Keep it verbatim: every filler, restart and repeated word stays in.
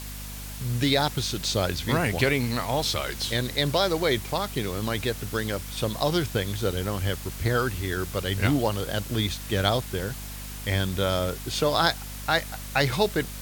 the opposite side's viewpoint. Right, getting all sides. And and by the way, talking to him, I get to bring up some other things that I don't have prepared here, but I yeah. do want to at least get out there. And uh, so I, I I hope it